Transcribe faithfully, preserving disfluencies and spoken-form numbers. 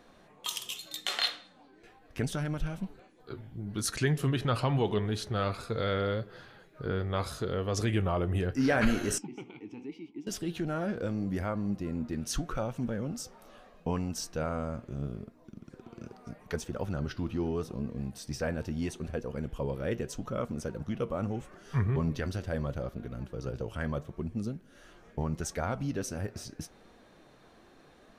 Kennst du Heimathafen? Es klingt für mich nach Hamburg und nicht nach, äh, nach äh, was Regionalem hier. Ja, nee, es, es, tatsächlich ist es regional. Ähm, wir haben den, den Zughafen bei uns und da äh, ganz viele Aufnahmestudios und, und Designateliers und halt auch eine Brauerei. Der Zughafen ist halt am Güterbahnhof mhm. und die haben es halt Heimathafen genannt, weil sie halt auch Heimat verbunden sind. Und das Gabi, das ist, ist